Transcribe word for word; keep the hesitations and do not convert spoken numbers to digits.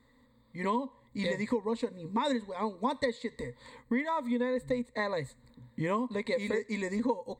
You know? Y yeah. le dijo Russia, ni madres, güey, I don't want that shit there. Read off United States allies. You know? Like y, le, y le dijo,